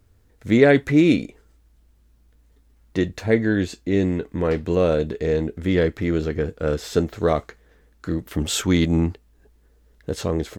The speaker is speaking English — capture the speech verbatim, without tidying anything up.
V I P did Tigers in My Blood, and V I P was like a, a synth rock group from Sweden. That song is